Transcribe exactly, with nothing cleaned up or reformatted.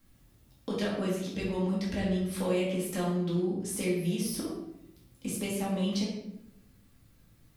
Outra coisa que pegou muito pra mim foi a questão do serviço, especialmente